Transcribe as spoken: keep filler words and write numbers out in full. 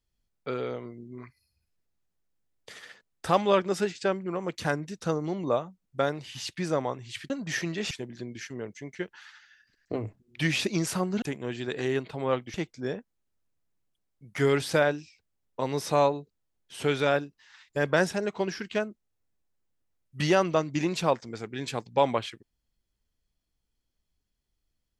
Eee, tam olarak nasıl açıklayacağımı bilmiyorum ama kendi tanımımla ben hiçbir zaman hiçbir düşünce düşünebildiğini düşünmüyorum. Çünkü Hı. düş, insanların teknolojiyle A I'ın tam olarak düş şekli görsel, anısal, sözel. Yani ben seninle konuşurken bir yandan bilinçaltı mesela bilinçaltı bambaşka bir.